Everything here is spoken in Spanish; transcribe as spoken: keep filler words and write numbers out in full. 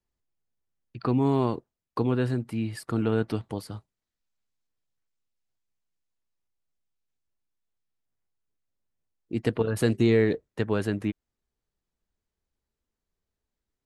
¿Y cómo, cómo te sentís con lo de tu esposa? Y te puedes sentir, te puedes sentir,